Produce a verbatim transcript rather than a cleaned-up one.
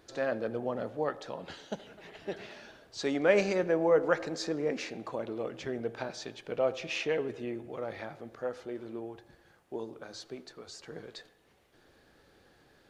understand than the one I've worked on. So you may hear the word reconciliation quite a lot during the passage, but I'll just share with you what I have, and prayerfully the Lord will uh, speak to us through it.